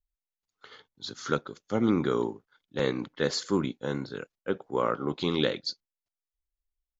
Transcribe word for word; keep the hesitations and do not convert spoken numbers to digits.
The flock of flamingos land gracefully on their awkward-looking legs.